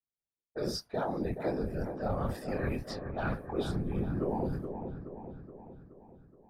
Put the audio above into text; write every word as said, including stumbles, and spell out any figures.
Azekka nekk ad beddeɣ ɣef tiɣilt n Ɛekkaz n Yillu.